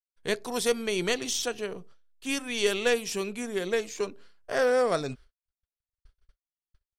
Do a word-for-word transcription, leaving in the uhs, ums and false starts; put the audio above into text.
Έκρουσε με η Μέλισσα και κύριε Λέισον, κύριε Λέισον, έβαλε